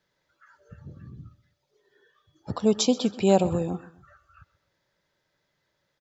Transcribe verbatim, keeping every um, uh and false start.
включите первую